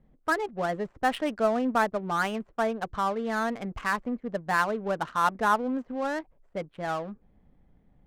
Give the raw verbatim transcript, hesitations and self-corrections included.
fun it was, especially going by the lions fighting Apollyon and passing through the valley where the hobgoblins were, said Joe.